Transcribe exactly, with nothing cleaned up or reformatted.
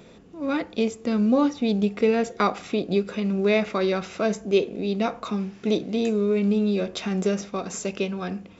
What is the most ridiculous outfit you can wear for your first date without completely ruining your chances for a second one